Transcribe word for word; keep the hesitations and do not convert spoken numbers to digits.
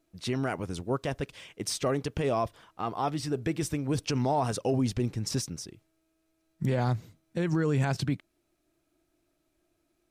gym rat with his work ethic. It's starting to pay off. Um, obviously, the biggest thing with Jamal has always been consistency. Yeah, it really has to be